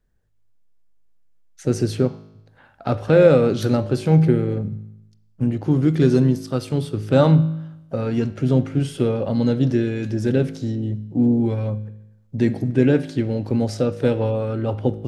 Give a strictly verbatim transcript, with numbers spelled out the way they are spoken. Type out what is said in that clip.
Ça, c'est sûr. Après, euh, j'ai l'impression que, du coup, vu que les administrations se ferment, euh, il y a de plus en plus, euh, à mon avis, des, des élèves qui, ou euh, des groupes d'élèves qui vont commencer à faire euh, leur propre